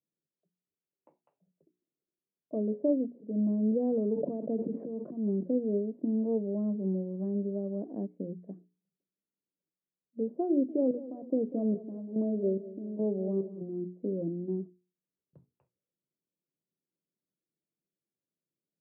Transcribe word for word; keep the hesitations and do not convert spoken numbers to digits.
Olusozi Kilimanjaro lukwata kisooka mu nsozi ezisinga obuwanvu mu buvanjuba bwa Africa. Lusozi ki olukwata ekyomusanvu mu ezo ezisinga obuwanvu mu nsi yonna?